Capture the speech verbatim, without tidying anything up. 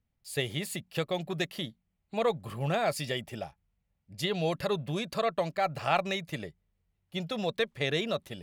ସେହି ଶିକ୍ଷକଙ୍କୁ ଦେଖି ମୋର ଘୃଣା ଆସିଯାଇଥିଲା, ଯିଏ ମୋଠାରୁ ଦୁଇ ଥର ଟଙ୍କା ଧାର ନେଇଥିଲେ କିନ୍ତୁ ମୋତେ ଫେରେଇ ନଥିଲେ।